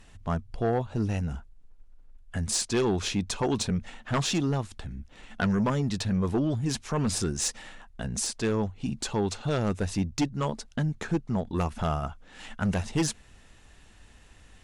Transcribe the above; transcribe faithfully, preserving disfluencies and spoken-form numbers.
My poor Helena! And still she told him how she loved him, and reminded him of all his promises, and still he told her that he did not and could not love her, and that his